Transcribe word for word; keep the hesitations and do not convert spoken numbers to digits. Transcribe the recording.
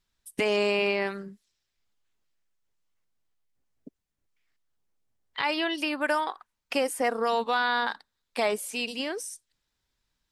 De, hay un libro que se roba Caecilius